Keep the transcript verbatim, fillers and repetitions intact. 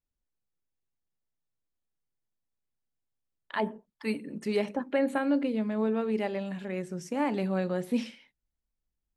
Ay, tú, tú ya estás pensando que yo me vuelva viral en las redes sociales o algo así.